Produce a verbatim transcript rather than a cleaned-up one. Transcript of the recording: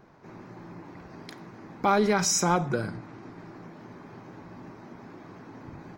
Palhaçada